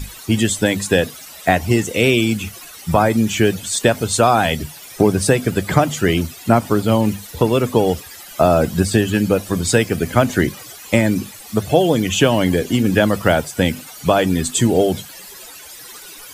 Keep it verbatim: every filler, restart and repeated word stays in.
He just thinks that at his age, Biden should step aside for the sake of the country, not for his own political uh, decision, but for the sake of the country. And the polling is showing that even Democrats think Biden is too old